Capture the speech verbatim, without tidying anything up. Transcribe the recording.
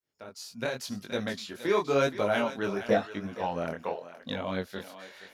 That's that's that makes you feel good, but I don't really think Yeah. you can call that a goal. You know, if if